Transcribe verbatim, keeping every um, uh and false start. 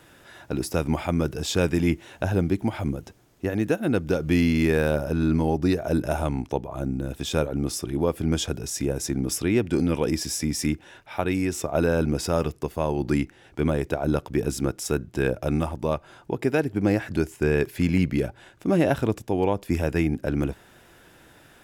الأستاذ محمد الشاذلي. أهلا بك محمد. يعني دعنا نبدأ بالمواضيع الأهم طبعا في الشارع المصري وفي المشهد السياسي المصري. يبدو أن الرئيس السيسي حريص على المسار التفاوضي بما يتعلق بأزمة سد النهضة وكذلك بما يحدث في ليبيا، فما هي آخر التطورات في هذين الملفين؟